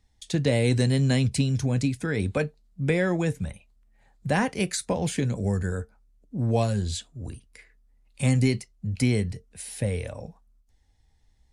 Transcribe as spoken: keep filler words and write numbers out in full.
today than in nineteen twenty-three, but bear with me. That expulsion order was weak, and it did fail.